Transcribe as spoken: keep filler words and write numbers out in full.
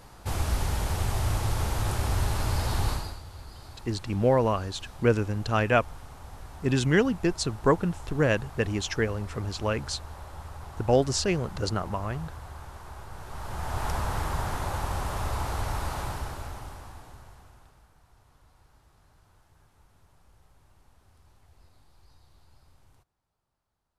Is demoralized rather than tied up. It is merely bits of broken thread that he is trailing from his legs. The bold assailant does not mind.